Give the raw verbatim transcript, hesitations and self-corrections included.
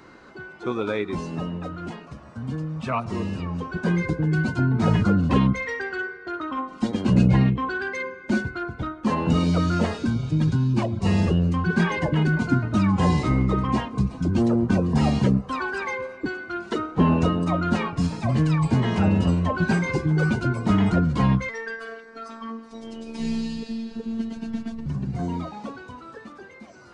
To the ladies. Ciao a tutti.